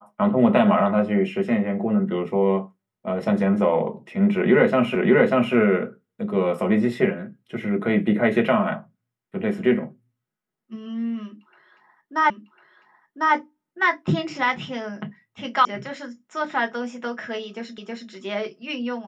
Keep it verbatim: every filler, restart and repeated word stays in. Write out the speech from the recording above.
然后通过代码让它去实现一些功能，比如说呃向前走、停止，有点像是有点像是那个扫地机器人，就是可以避开一些障碍，就类似这种。嗯，那那那听起来挺挺高的，就是做出来的东西都可以，就是就是直接运用